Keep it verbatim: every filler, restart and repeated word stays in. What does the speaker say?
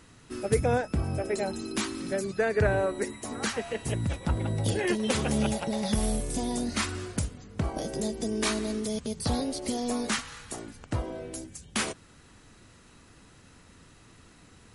Kape ka nga. Kape ka. Ganda, grabe. With nothing on under your trench coat.